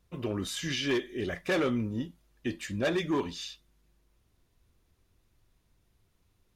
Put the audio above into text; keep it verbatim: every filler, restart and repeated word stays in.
dont le sujet est la calomnie est une allégorie.